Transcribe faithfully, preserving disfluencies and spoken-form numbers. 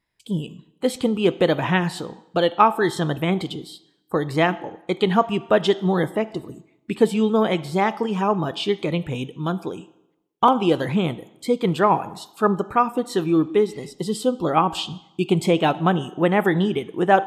scheme. This can be a bit of a hassle, but it offers some advantages. For example, it can help you budget more effectively because you'll know exactly how much you're getting paid monthly. On the other hand, taking drawings from the profits of your business is a simpler option. You can take out money whenever needed without